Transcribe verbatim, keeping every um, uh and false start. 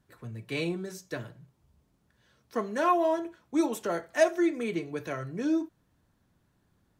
when the game is done. From now on, we will start every meeting with our new